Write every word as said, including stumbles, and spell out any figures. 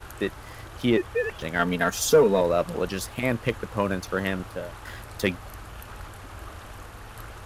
that he is finishing, I mean, are so low level. It just hand-picked opponents for him to to